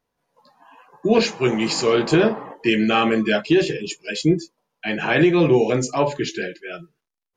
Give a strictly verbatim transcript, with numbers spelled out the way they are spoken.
Ursprünglich sollte, dem Namen der Kirche entsprechend, ein Heiliger Lorenz aufgestellt werden.